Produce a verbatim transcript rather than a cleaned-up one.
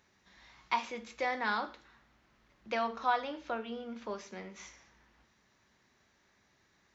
As it turned out, they were calling for reinforcements.